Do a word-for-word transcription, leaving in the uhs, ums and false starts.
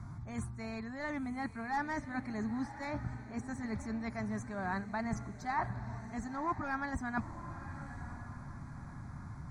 Este, les doy la bienvenida al programa, espero que les guste esta selección de canciones que van, van a escuchar. Este nuevo programa la semana